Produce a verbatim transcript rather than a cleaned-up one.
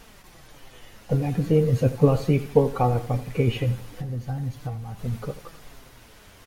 The magazine is a glossy four-color publication and design is by Martin Cook.